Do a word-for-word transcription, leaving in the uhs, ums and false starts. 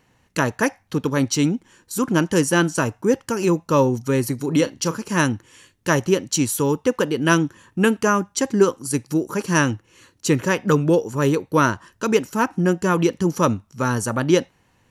cải cách thủ tục hành chính, rút ngắn thời gian giải quyết các yêu cầu về dịch vụ điện cho khách hàng, cải thiện chỉ số tiếp cận điện năng, nâng cao chất lượng dịch vụ khách hàng, triển khai đồng bộ và hiệu quả các biện pháp nâng cao điện thương phẩm và giá bán điện.